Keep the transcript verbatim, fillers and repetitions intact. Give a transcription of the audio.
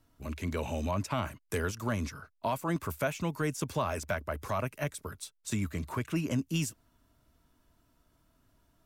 one can go home on time. There's Grainger, offering professional-grade supplies backed by product experts so you can quickly and easily...